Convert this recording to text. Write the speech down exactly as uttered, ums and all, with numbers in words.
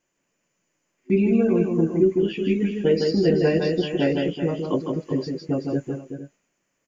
Filme und Computerspiele fressen den meisten Speicherplatz auf der Festplatte.